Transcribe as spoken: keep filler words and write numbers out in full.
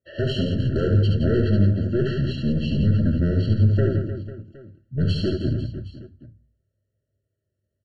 Persons ready to graduate professional schools so we can advance in the faith. Next step is